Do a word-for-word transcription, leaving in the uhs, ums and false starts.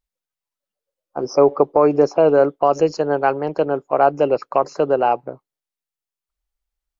El seu capoll de seda el posa generalment en el forat de l'escorça de l'arbre.